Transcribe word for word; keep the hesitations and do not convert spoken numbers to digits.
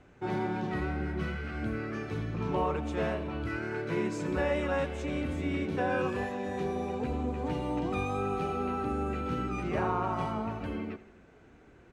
Morče, ty jsi nejlepší přítel můj, já